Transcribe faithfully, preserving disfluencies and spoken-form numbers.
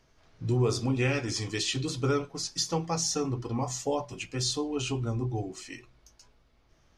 Duas mulheres em vestidos brancos estão passando por uma foto de pessoas jogando golfe.